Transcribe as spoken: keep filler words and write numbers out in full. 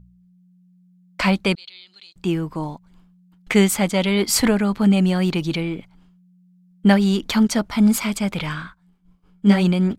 갈대배를 물에 띄우고 그 사자를 수로로 보내며 이르기를 너희 경첩한 사자들아 너희는